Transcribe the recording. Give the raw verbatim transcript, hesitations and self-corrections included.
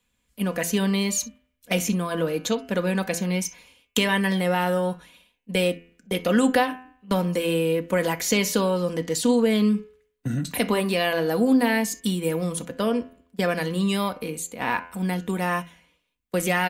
en ocasiones, ahí sí no lo he hecho, pero veo en ocasiones que van al nevado de, de Toluca, donde por el acceso, donde te suben, uh-huh. eh, pueden llegar a las lagunas y de un sopetón llevan al niño este, a una altura pues ya